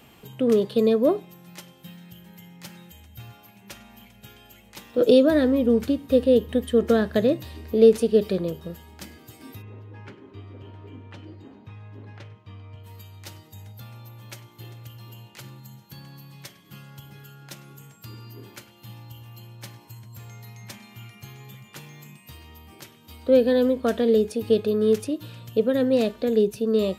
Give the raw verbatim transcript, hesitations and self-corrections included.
একটু মেখে নেব। তো এবার আমি রুটির থেকে একটু ছোট আকারের লেচি কেটে নেব। তো এখানে আমি কটা লেচি কেটে নিয়েছি। এবার আমি একটা লেচি নিয়ে